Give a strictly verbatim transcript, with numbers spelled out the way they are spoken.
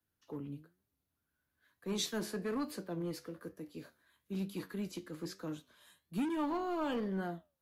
школьник. Конечно, соберутся там несколько таких великих критиков и скажут: гениально!